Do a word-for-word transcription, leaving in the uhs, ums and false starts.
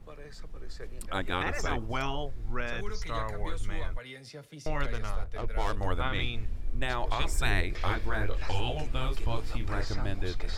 I gotta say, that is a well-read Star Wars man. More than I. Oh, far more than I me. Mean, now, I'll say, I've read all of those books he recommended